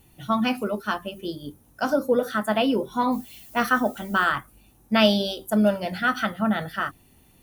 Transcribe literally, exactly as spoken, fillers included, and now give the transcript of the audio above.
ห้องให้คุณลูกค้าฟรีๆก็คือคุณลูกค้าจะได้อยู่ห้องราคา หกพัน บาทในจำนวนเงิน ห้าพัน เท่านั้นค่ะ